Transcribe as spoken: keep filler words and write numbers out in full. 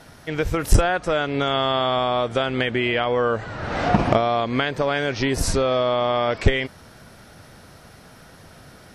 In the third set, and uh, then maybe our uh, mental energies uh, came.